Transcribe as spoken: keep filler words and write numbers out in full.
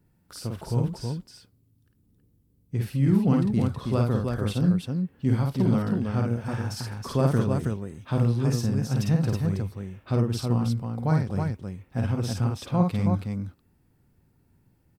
of quotes. quotes. If you want to be a clever person, you have to learn how to ask cleverly, how to listen attentively, how to respond quietly, and how to stop talking